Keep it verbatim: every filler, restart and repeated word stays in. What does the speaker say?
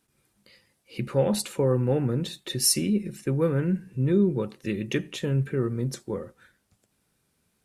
He paused for a moment to see if the women knew what the Egyptian pyramids were.